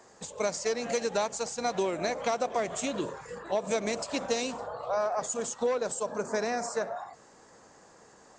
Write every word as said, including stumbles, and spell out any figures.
para serem candidatos a senador, né? Cada partido, obviamente, que tem a, a sua escolha, a sua preferência.